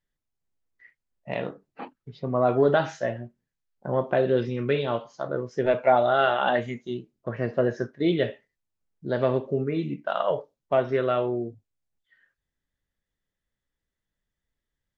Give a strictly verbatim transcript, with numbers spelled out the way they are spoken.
É, se chama Lagoa da Serra. É uma pedrazinha bem alta, sabe? Aí você vai pra lá, a gente gostava de fazer essa trilha, levava comida e tal, fazia lá o.